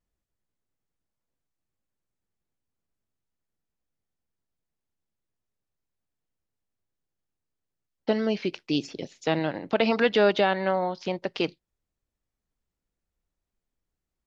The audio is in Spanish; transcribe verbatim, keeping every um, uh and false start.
Son muy ficticias. O sea, no- por ejemplo, yo ya no siento que